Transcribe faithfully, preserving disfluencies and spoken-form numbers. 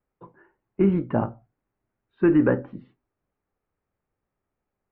hésita, se débattit.